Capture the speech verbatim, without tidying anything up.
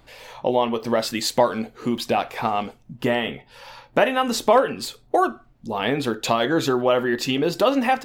along with the rest of the Spartan Hoops dot com gang. Betting on the Spartans, or Lions, or Tigers, or whatever your team is, doesn't have